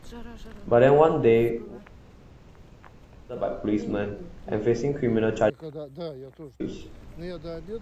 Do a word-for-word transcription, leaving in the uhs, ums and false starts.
But then one day, by policemen and facing criminal charges.